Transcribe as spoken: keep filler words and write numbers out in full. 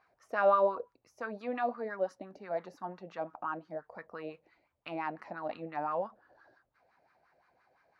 So, so you know who you're listening to. I just wanted to jump on here quickly and kind of let you know.